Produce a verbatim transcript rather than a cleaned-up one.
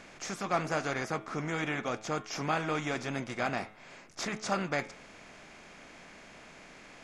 추수감사절에서 금요일을 거쳐 주말로 이어지는 기간에 칠천백